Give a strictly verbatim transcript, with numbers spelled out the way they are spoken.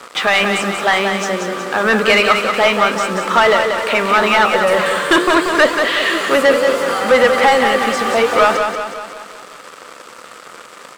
trains and planes, and I remember getting off the plane once and the pilot came running out with a with a with a, with a pen and a piece of paper.